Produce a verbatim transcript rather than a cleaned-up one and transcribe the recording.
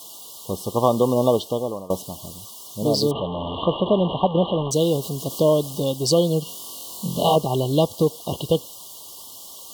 فالثقافه عندهم ان انا بشتغل وانا بسمع حاجه خاصه انت حد مثلا زيك انت بتقعد ديزاينر، انت قاعد على اللابتوب اركيتكت